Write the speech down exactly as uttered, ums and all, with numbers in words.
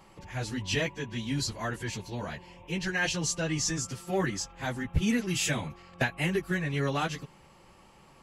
has rejected the use of artificial fluoride. International studies since the forties have repeatedly shown that endocrine and neurological